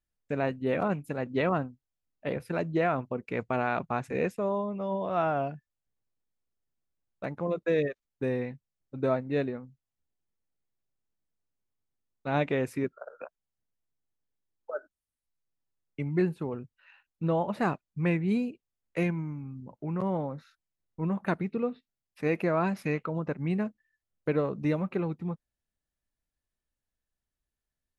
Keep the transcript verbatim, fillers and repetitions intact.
Se las llevan, se las llevan. Ellos se las llevan porque para, para hacer eso no ah, están como los de, de, los de Evangelion. Nada que decir. Invincible. No, o sea, me vi en unos, unos capítulos, sé de qué va, sé cómo termina, pero digamos que los últimos